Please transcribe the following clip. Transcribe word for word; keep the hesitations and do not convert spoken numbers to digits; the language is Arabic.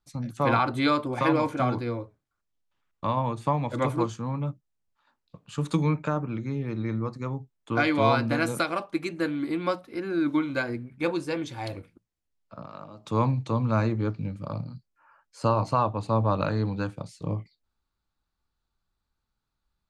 مثلا في دفاع العرضيات هو دفاع حلو قوي في مفتوح. العرضيات. اه دفاعه مفتوح المفروض. برشلونة. شفت جون الكعب اللي جه اللي الواد جابه ايوه، ترام ده ده انا ده استغربت جدا من ايه المط... ايه الجول ده جابه ازاي مش عارف. آه، ترام ترام لعيب يا ابني. ف صع- صعبة صعبة على أي مدافع الصراحة.